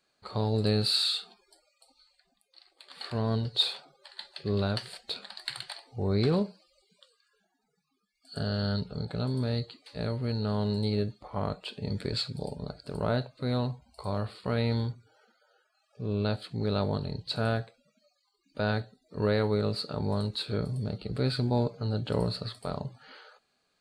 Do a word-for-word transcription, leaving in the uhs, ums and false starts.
call this front left wheel, and I'm gonna make every non-needed part invisible, like the right wheel, car frame, left wheel I want intact, back rear wheels I want to make invisible, and the doors as well.